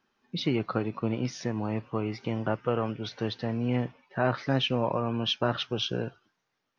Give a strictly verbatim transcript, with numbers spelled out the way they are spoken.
میشه یه کاری کنی این سه ماه پاییز که اینقدر برام دوست داشتنیه تلخ نشه و آرامش‌بخش باشه؟